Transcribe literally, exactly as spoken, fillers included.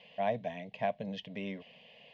iBank happens to be